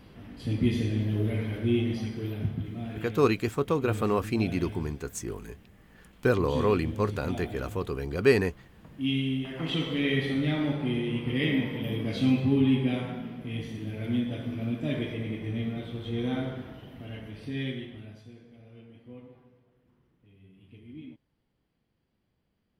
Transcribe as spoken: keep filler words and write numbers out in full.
Se empiezan a inaugurar jardines, escuelas primarias. Ricercatori che fotografano a fini di documentazione. Per loro l'importante è che la foto venga bene. E aquello che sogniamo e creemos che l'educazione pubblica è l'herramienta fondamentale che tiene che tenere una società per crescere e per essere cada vez mejor y que vivimos.